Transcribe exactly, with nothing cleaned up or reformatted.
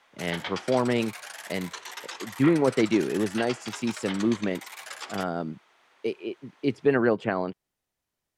and performing and doing what they do. It was nice to see some movement. Um, it, it, it's been a real challenge.